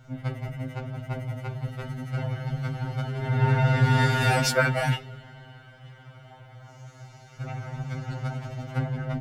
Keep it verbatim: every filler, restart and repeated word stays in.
Thanks, baby.